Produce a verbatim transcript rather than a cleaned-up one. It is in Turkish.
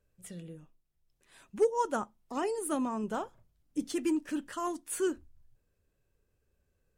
getiriliyor. Bu oda aynı zamanda iki bin kırk altı